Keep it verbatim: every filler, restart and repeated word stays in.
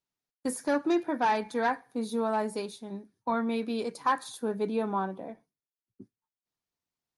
The scope may provide direct visualization or may be attached to a video monitor.